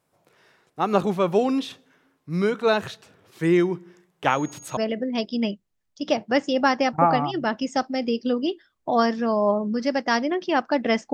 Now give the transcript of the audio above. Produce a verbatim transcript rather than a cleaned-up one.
Nämlich auf einen Wunsch, möglichst viel Geld zu haben. Available है कि नहीं, ठीक है, बस ये बातें आपको करनी हाँ है, बाकी सब मैं देख लूंगी और अ, मुझे बता देना कि आपका ड्रेस